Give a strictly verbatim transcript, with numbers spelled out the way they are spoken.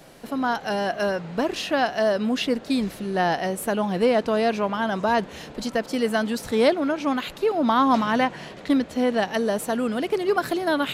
فما برشا مشاركين في الصالون هذايا تو يرجعوا معنا من بعد بتيت ابتي لي اندستريال ونرجعوا نحكيوا معاهم على قيمه هذا الصالون، ولكن اليوم خلينا